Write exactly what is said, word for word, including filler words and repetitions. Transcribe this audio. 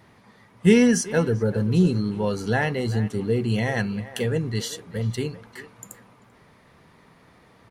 His elder brother Neil was land agent to Lady Anne Cavendish Bentinck.